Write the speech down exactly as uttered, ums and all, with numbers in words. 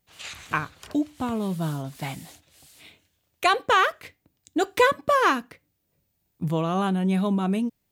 a upaloval ven. Kam pak? No kam pak? Volala na něho maminka.